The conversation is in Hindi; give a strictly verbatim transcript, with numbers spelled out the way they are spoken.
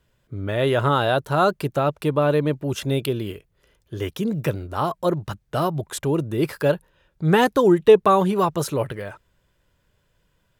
मैं यहाँ आया था किताब के बारे में पूछने के लिए, लेकिन गंदा और भद्दा बुक स्टोर देख कर मैं तो उल्टे पाँव ही वापस लौट गया।